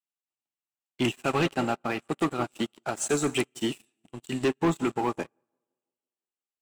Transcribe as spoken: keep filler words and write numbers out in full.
Il fabrique un appareil photographique à seize objectifs dont il dépose le brevet.